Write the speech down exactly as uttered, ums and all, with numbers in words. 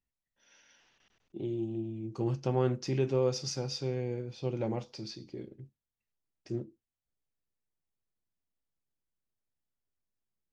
Y como estamos en Chile, todo eso se hace sobre la marcha, así que... tiene-